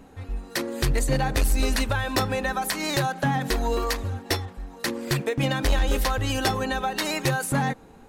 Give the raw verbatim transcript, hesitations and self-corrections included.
They say that this is divine, but me never see your type, whoa. Baby, now me and you for real, I will never leave your side.